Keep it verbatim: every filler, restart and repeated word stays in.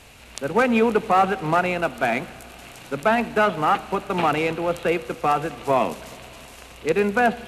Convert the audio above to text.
that when you deposit money in a bank, the bank does not put the money into a safe deposit vault. It invests